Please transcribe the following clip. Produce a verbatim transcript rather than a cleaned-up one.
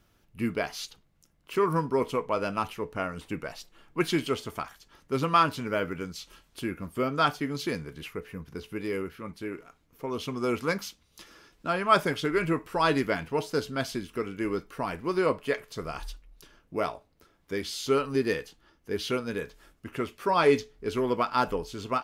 do best. Children brought up by their natural parents do best, which is just a fact. There's a mountain of evidence to confirm that. You can see in the description for this video if you want to follow some of those links. Now you might think, so going to a Pride event, what's this message got to do with Pride? Will they object to that? Well, they certainly did. They certainly did. Because Pride is all about adults. It's about